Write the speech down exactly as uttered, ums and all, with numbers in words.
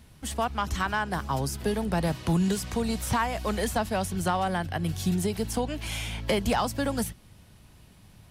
Im Sport macht Hannah eine Ausbildung bei der Bundespolizei und ist dafür aus dem Sauerland an den Chiemsee gezogen. Die Ausbildung ist